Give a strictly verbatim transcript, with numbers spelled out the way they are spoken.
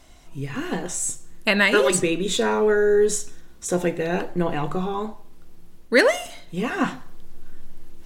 Yes. At night? Or like baby showers, stuff like that. No alcohol. Really? Yeah.